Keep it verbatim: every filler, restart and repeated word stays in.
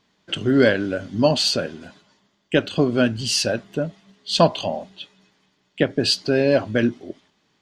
Ruelle Mancel, quatre-vingt-dix-sept, cent trente Capesterre-Belle-Eau